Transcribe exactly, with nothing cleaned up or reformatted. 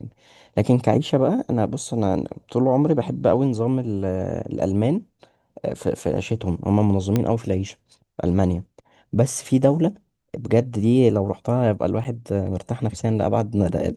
لكن كعيشة بقى، انا بص انا طول عمري بحب قوي نظام ال- الالمان في في عيشتهم. هم منظمين قوي في العيشة في المانيا. بس في دولة بجد دي لو رحتها يبقى الواحد مرتاح نفسيا لأبعد مدى.